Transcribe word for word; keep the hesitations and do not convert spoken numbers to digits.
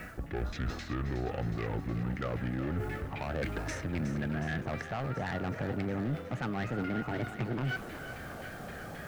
bassister og andre albumglade-hjul. Jeg har et svindlende salgstall, det er langt over millioner, og samme år så vinner vi årets element.